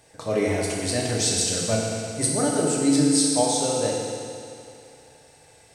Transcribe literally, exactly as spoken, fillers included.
Claudia has to resent her sister, but is one of those reasons also that